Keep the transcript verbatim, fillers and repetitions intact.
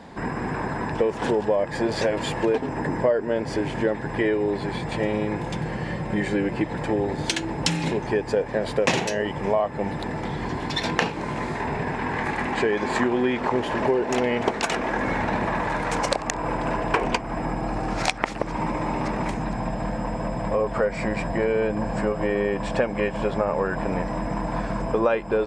Both toolboxes have split compartments. There's jumper cables, there's a chain. Usually we keep our tools, tool kits, that kind of stuff in there. You can lock them. Show you the fuel leak, most importantly. Oil pressure's good, fuel gauge, temp gauge does not work, and the, the light does.